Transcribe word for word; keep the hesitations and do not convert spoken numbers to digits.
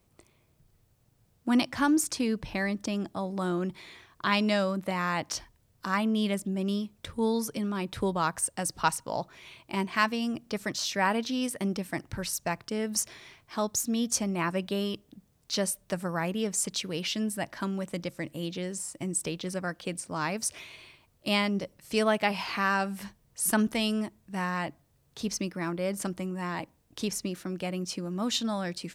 When it comes to parenting alone, I know that I need as many tools in my toolbox as possible, and having different strategies and different perspectives helps me to navigate just the variety of situations that come with the different ages and stages of our kids' lives, and feel like I have something that keeps me grounded, something that keeps me from getting too emotional or too